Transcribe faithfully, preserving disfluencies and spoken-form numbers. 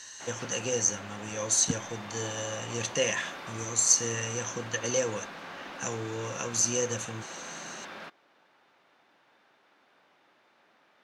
ياخد أجازة، ما بيعوزش ياخد يرتاح، ما بيعوزش ياخد علاوة أو أو زيادة في الم